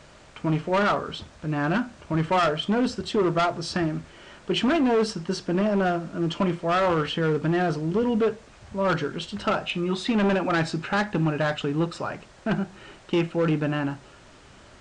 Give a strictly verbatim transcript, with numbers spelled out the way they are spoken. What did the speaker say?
twenty-four hours. Banana, twenty-four hours. Notice the two are about the same. But you might notice that this banana in the twenty-four hours here, the banana is a little bit larger, just a touch. And you'll see in a minute when I subtract them what it actually looks like. K forty banana.